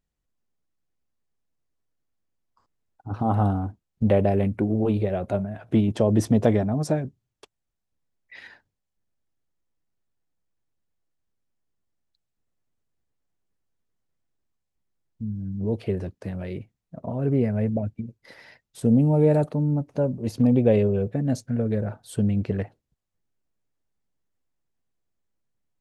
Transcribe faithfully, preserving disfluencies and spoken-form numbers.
हाँ हाँ, dead island to वही कह रहा था मैं, अभी चौबीस में तक है ना वो शायद। हम्म, वो खेल सकते हैं भाई। और भी है भाई बाकी। स्विमिंग वगैरह तुम मतलब इसमें भी गए हुए हो क्या, नेशनल वगैरह स्विमिंग के लिए?